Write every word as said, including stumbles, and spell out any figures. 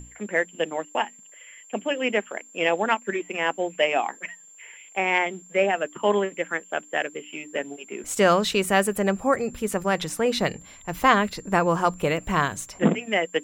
compared to the Northwest. Completely different. You know, we're not producing apples, they are. And they have a totally different subset of issues than we do. Still, she says it's an important piece of legislation, a fact that will help get it passed. The thing that the